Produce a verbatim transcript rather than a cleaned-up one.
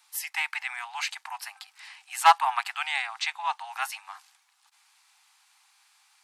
Сите епидемиолошки проценки и затоа Македонија ја очекува долга зима.